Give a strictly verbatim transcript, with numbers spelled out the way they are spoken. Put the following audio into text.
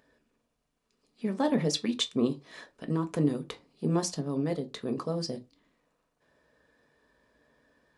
Your letter has reached me, but not the note. You must have omitted to enclose it.